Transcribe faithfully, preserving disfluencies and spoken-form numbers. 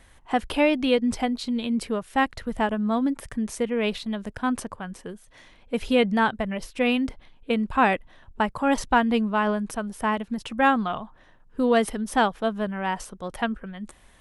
have carried the intention into effect without a moment's consideration of the consequences, if he had not been restrained, in part, by corresponding violence on the side of Mister Brownlow, who was himself of an irascible temperament.